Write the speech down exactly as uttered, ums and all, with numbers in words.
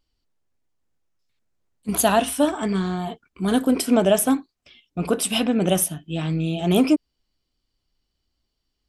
انت عارفة انا ما انا كنت في المدرسة، ما كنتش بحب المدرسة. يعني انا يمكن